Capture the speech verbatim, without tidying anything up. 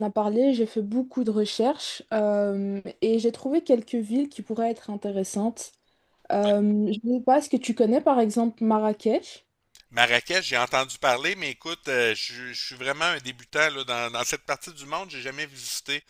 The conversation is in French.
On a parlé, j'ai fait beaucoup de recherches euh, et j'ai trouvé quelques villes qui pourraient être intéressantes. Ouais. Euh, je ne sais pas, est-ce que tu connais par exemple Marrakech? Marrakech, j'ai entendu parler, mais écoute, euh, je, je suis vraiment un débutant là, dans, dans cette partie du monde, j'ai jamais visité.